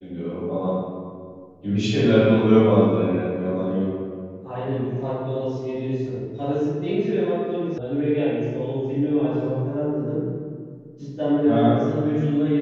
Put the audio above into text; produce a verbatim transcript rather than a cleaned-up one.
duyuyorum falan gibi şeyler de oluyor bazen, yani yalan yok. Aynen, bir farklı olasın geliyorsun. Parazit deyince benim aklıma bir anime gelmişti. Onun filmi mi acaba falan dedim. Cidden böyle Ha, insanın vücuduna